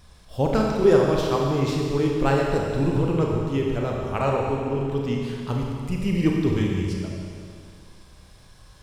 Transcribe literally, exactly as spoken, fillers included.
হঠাৎ করে আমার সামনে এসে পড়ে প্রায় একটা দুর্ঘটনা ঘটিয়ে ফেলা ভাড়ার অটোগুলোর প্রতি আমি তিতিবিরক্ত হয়ে গিয়েছিলাম।